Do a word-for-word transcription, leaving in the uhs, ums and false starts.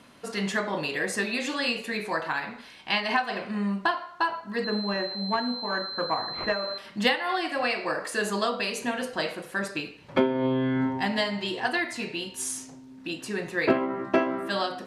in triple meter, so usually three four time, and they have like a mm, bop, bop rhythm with one chord per bar. So generally the way it works is a low bass note is played for the first beat, and then the other two beats, beat two and three, fill out the